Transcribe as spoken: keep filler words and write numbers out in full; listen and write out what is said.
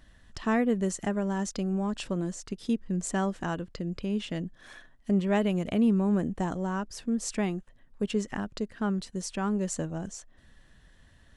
Tired of this everlasting watchfulness to keep himself out of temptation, and dreading at any moment that lapse from strength which is apt to come to the strongest of us,